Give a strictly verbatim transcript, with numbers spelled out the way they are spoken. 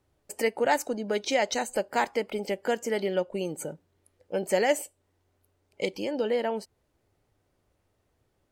Strecurați cu dibăcie această carte printre cărțile din locuință. Înțeles? Etienne Dolet era un